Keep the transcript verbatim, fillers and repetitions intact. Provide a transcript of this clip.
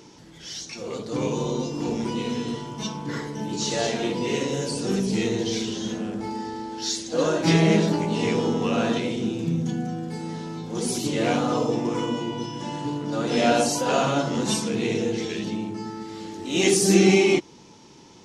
Что толку мне печали безутешно, что век неумолим? Пусть я умру, но я останусь прежним, и сын